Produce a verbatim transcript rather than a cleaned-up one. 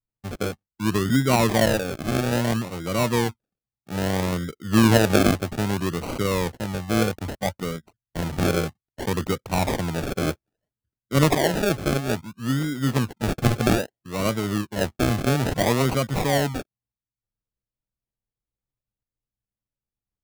that either you guys are one or the other, and you have the opportunity to share from a real perspective and here sort of get passionate about it. And it's also a thing that we, we can talk about, right? Like, in the Star Wars episode,